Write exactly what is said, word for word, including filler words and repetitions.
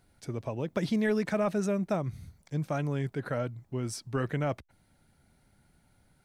to the public, but he nearly cut off his own thumb. And finally, the crowd was broken up.